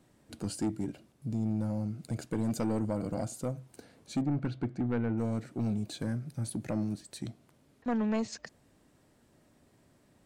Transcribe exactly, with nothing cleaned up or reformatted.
posibil din uh, experiența lor valoroasă și din perspectivele lor unice asupra muzicii. Mă numesc